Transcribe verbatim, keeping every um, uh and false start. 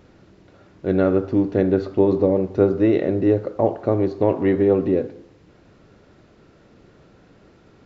Another two tenders closed on Thursday and their outcome is not revealed yet.